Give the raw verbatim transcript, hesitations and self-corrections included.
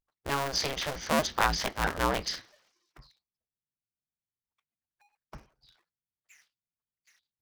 No one seems to have thought about it that night.